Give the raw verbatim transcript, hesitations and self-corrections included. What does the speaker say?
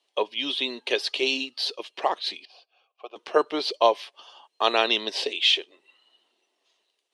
of using cascades of proxies for the purpose of anonymization.